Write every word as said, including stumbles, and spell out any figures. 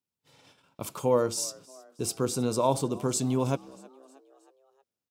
Of course, this person is also the person you will have